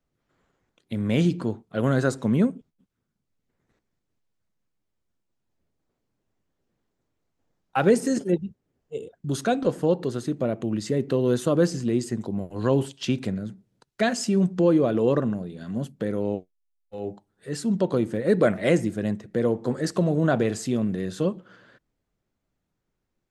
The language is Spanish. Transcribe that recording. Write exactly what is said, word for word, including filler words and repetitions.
En México, ¿alguna vez has comido? A veces, le di- eh, buscando fotos así para publicidad y todo eso, a veces le dicen como roast chicken, es casi un pollo al horno, digamos, pero o- es un poco diferente. Bueno, es diferente, pero co- es como una versión de eso.